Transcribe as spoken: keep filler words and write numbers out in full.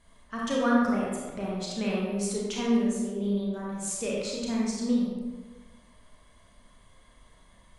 After one glance at the banished man, who stood tremulously leaning on his stick, she turned to me.